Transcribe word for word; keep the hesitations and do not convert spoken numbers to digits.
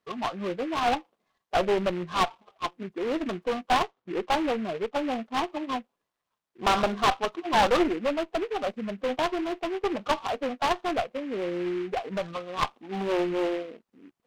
của mọi người với nhau á. Tại vì mình học học mình chủ yếu là mình tương tác giữa cá nhân này với cá nhân khác, đúng không? Mà mình học và cứ ngồi đối diện với máy tính như vậy thì mình tương tác với máy tính, chứ mình có phải tương tác với lại cái người dạy mình và người học người người